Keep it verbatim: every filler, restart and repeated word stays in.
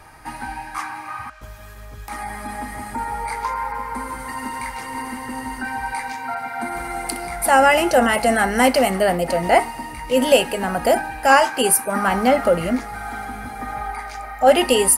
സവാളയും ടൊമാറ്റോ നന്നായിട്ട് വെന്ത് വന്നിട്ടുണ്ട്. ഇതിലേക്ക് നമുക്ക് കാൽ ടീസ്പൂൺ മഞ്ഞൾപ്പൊടിയും ഒരു ടീസ്പൂൺ